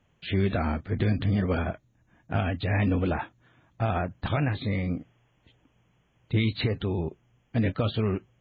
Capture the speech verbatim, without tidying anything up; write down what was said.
学的不断听日吧啊，在努了啊，他那些的一切都，俺告诉